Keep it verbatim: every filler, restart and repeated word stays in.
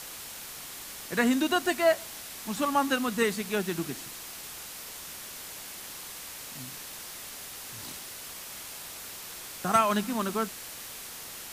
এটা হিন্দুদের থেকে মুসলমানদের মধ্যে এসে কি হয়েছে, ঢুকেছে। তারা অনেকেই মনে করে